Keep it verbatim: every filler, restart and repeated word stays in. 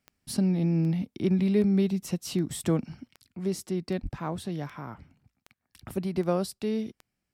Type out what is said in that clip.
sådan en, en lille meditativ stund, hvis det er den pause, jeg har. Fordi det var også det,